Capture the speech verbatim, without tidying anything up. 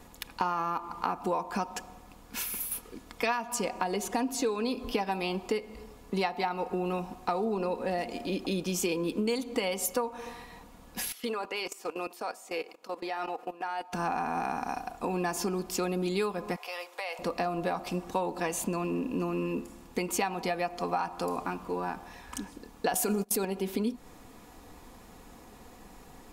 a, a Burkhardt. Grazie alle scansioni chiaramente li abbiamo uno a uno eh, i, i disegni. Nel testo fino adesso non so se troviamo un'altra una soluzione migliore, perché ripeto è un work in progress, non, non pensiamo di aver trovato ancora la soluzione definitiva.